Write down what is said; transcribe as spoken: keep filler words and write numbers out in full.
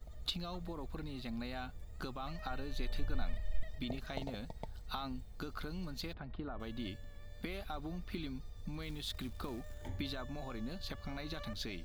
थिङाव बर'फोरनि जेंनाया गोबां आरो जेथो गोनां। बिनिखायनो आं गोख्रों मोनसे थांखि लाबायदि बे आबुं फिल्म मेनुस्क्रिप्टखौ बिजाब महरैनो सेबखांनाय जाथोंसै।